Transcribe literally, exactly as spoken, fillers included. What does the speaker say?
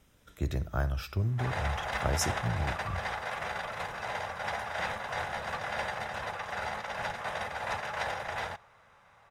Geht in einer Stunde und dreißig Minuten.